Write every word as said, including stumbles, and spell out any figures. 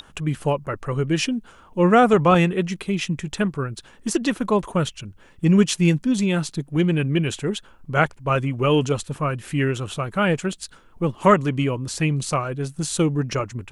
to be fought by prohibition, or rather by an education to temperance, is a difficult question, in which the enthusiastic women and ministers, backed by the well-justified fears of psychiatrists, will hardly be on the same side as the sober judgment